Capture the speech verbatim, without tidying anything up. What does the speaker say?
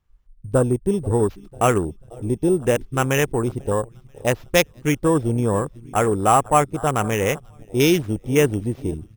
The little ghost আৰু little death নামেৰে পৰিচিত এস্পেকট্ৰিটো জুনিয়ৰ আৰু লা পাৰ্কিতা নামেৰে এই যুটিয়ে যুঁজিছিল।